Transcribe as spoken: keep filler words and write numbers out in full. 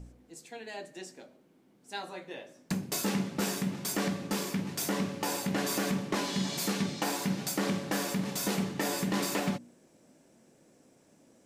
It's Trinidad's disco. Sounds like this.